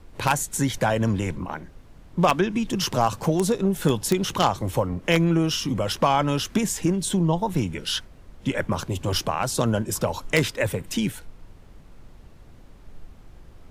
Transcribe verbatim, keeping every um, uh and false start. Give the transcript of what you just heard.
passt sich deinem Leben an. Babbel bietet Sprachkurse in vierzehn Sprachen, von Englisch über Spanisch bis hin zu Norwegisch. Die App macht nicht nur Spaß, sondern ist auch echt effektiv.